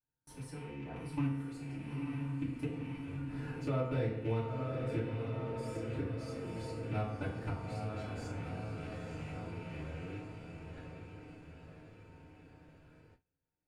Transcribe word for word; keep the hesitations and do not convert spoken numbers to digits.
facility. That was one of the first things we did. So I think one uh, to have that conversation.